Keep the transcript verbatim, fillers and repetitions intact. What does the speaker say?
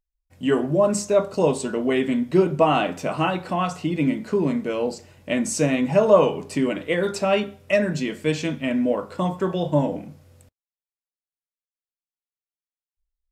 You're one step closer to waving goodbye to high-cost heating and cooling bills and saying hello to an airtight, energy-efficient, and more comfortable home.